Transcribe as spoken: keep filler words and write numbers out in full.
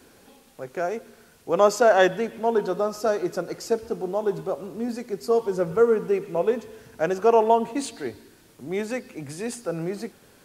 Okay? When I say a deep knowledge, I don't say it's an acceptable knowledge, but music itself is a very deep knowledge, and it's got a long history. Music exists, and music